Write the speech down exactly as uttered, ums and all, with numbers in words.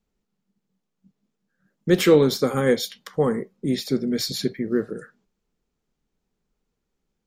Mitchell is the highest point east of the Mississippi River.